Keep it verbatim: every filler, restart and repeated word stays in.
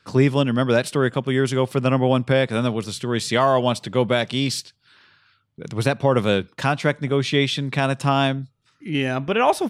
Cleveland, remember that story a couple years ago for the number one pick? And then there was the story Ciara wants to go back east. Was that part of a contract negotiation kind of time? Yeah, but it also